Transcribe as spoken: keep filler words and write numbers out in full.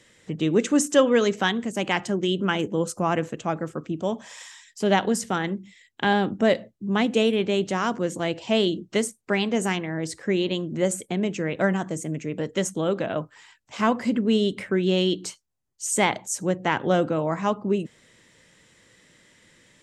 to do, which was still really fun because I got to lead my little squad of photographer people. So that was fun. Uh, but my day-to-day job was like, hey, this brand designer is creating this imagery, or not this imagery, but this logo. How could we create sets with that logo? Or how could we